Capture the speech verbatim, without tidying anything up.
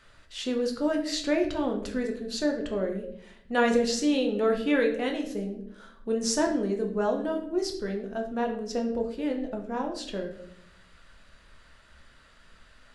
She was going straight on through the conservatory, neither seeing nor hearing anything, when suddenly the well-known whispering of Mademoiselle Bourienne aroused her.